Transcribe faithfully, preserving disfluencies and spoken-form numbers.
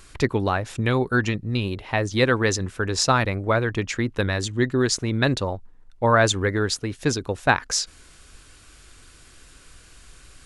practical life, no urgent need has yet arisen for deciding whether to treat them as rigorously mental or as rigorously physical facts.